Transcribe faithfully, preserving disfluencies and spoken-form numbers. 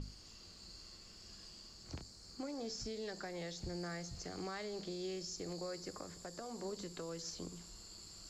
Мы не сильно, конечно, Настя. Маленький ей семь годиков. Потом будет осень.